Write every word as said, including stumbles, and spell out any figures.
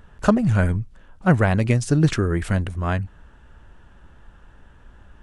Coming home, I ran against a literary friend of mine.